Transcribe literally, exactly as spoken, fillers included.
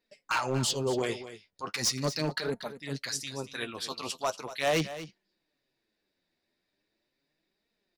a un solo güey, porque si no tengo que repartir el castigo entre los otros cuatro que hay.